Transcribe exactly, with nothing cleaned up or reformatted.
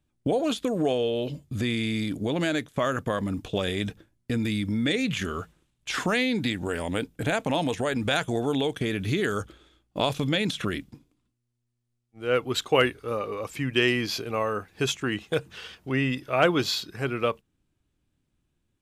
What was the role the Willimantic Fire Department played in the major train derailment? It happened almost right in back of where we're located here off of Main Street. That was quite uh, a few days in our history. we I was headed up